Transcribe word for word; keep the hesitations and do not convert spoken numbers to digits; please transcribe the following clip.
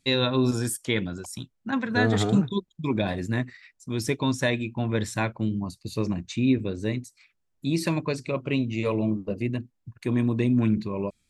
os esquemas, assim. Na verdade, acho que em Aham. todos os lugares, né? Se você consegue conversar com as pessoas nativas antes, e isso é uma coisa que eu aprendi ao longo da vida, porque eu me mudei muito ao longo.